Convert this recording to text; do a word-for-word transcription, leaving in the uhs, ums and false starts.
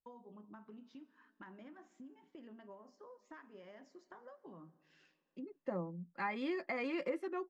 novo, muito mais bonitinho, mas mesmo assim, minha filha, o negócio, sabe, é assustador. Então, aí, aí esse é meu